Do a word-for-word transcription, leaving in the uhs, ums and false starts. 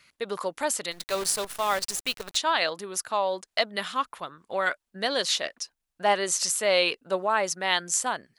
Biblical precedent goes so far as to speak of a child who was called Ebne Hakwam, or Melishit, that is to say, the wise man's son.